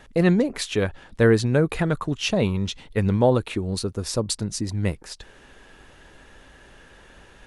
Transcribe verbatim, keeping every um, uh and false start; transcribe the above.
In a mixture, there is no chemical change in the molecules of the substances mixed.